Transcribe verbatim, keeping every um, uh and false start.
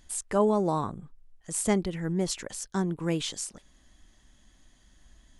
"Let's go along," assented her mistress ungraciously.